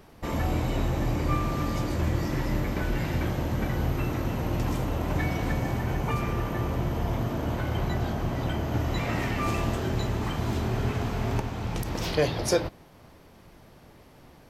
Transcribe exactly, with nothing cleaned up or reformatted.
Okay, that's it.